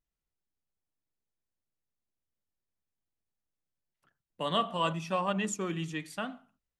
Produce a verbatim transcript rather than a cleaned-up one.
Bana padişaha ne söyleyeceksen